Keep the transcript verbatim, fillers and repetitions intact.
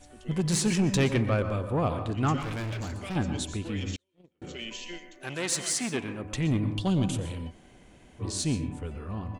But the decision taken by Bavois did not prevent my friend speaking, and they succeeded in obtaining employment for him, as seen further on.